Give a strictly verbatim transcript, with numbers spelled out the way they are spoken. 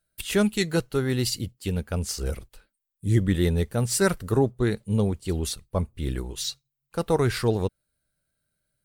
Девчонки готовились идти на концерт. Юбилейный концерт группы Nautilus Pompilius, который шел в